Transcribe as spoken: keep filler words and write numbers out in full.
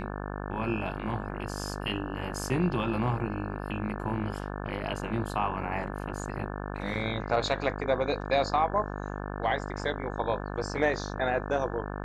ولا نهر الس- السند ولا نهر ال- الميكونغ. هي أساميهم صعبة أنا عارف بس يعني. مم، انت شكلك كده بدأت بداية صعبة وعايز تكسبني وخلاص، بس ماشي انا قدها برضه.